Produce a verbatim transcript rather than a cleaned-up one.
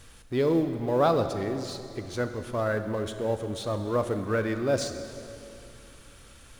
The old moralities exemplified most often some rough and ready lesson.